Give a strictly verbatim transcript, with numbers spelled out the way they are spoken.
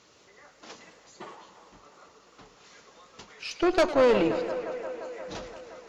Что такое лифт?